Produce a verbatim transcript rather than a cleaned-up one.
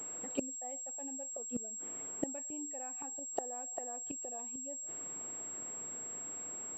की मिसाइल सफ़ा नंबर इकतालीस। नंबर तीन, कराहतुत तलाक, तलाक की कराहियत